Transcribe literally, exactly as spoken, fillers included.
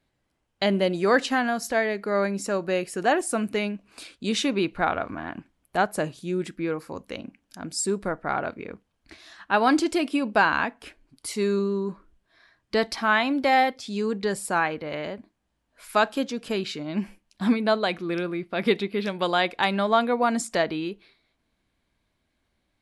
And then your channel started growing so big. So that is something you should be proud of, man. That's a huge, beautiful thing. I'm super proud of you. I want to take you back to the time that you decided, fuck education. I mean, not like literally fuck education, but like, I no longer want to study.